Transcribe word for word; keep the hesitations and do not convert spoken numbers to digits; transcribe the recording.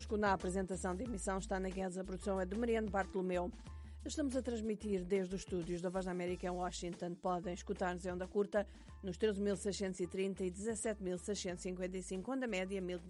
Na apresentação de emissão está na Guedes, a produção é de Mariano Bartolomeu. Estamos a transmitir desde os estúdios da Voz da América em Washington. Podem escutar-nos em onda curta nos treze mil seiscentos e trinta e dezassete mil seiscentos e cinquenta e cinco, onda média mil